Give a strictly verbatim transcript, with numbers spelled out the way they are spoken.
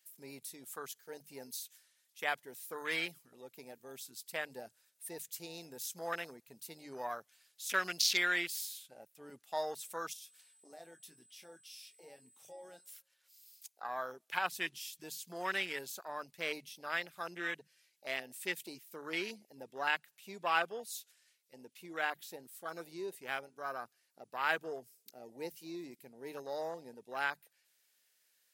Me to First Corinthians chapter three. We're looking at verses ten to fifteen this morning. We continue our sermon series uh, through Paul's first letter to the church in Corinth. Our passage this morning is on page nine hundred fifty-three in the Black Pew Bibles, in the pew racks in front of you. If you haven't brought a, a Bible uh, with you, you can read along in the Black